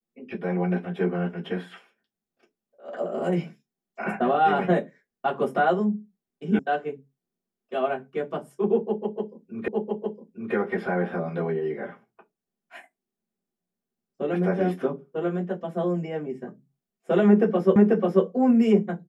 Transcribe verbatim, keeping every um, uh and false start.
¿Qué tal? Buenas noches, buenas noches. Ay, Ah, estaba dime, acostado y dije, ¿qué ahora? ¿Qué pasó? creo que sabes a dónde voy a llegar. ¿Estás Solamente ha, listo? solamente ha pasado un día, Misa. Solamente pasó, solamente pasó un día.